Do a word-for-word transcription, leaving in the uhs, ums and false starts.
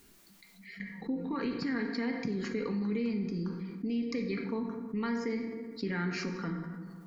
kuko icyaha cyatijwe umurindi n'itegeko maze kiranshuka